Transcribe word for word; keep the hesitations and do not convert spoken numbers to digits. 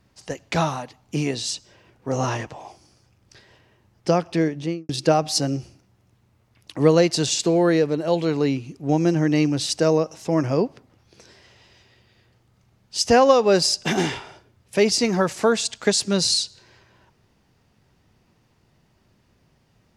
that God is reliable. Doctor James Dobson relates a story of an elderly woman. Her name was Stella Thornhope. Stella was facing her first Christmas